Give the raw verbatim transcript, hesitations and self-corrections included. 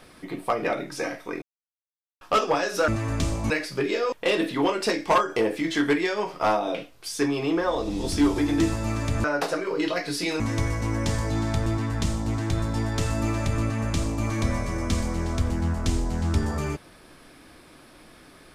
You can find out exactly. Otherwise, uh, next video. And if you want to take part in a future video, uh, send me an email and we'll see what we can do. Uh, tell me what you'd like to see in the